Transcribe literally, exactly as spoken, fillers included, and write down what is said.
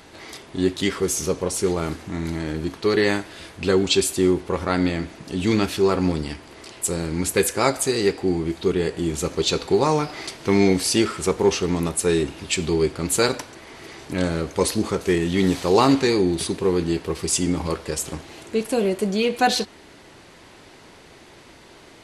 яких ось запросила Вікторія для участі у програмі «Юна філармонія». Це мистецька акція, яку Вікторія і започаткувала, тому всіх запрошуємо на цей чудовий концерт послухати юні таланти у супроводі професійного оркестру. Вікторія, тоді перше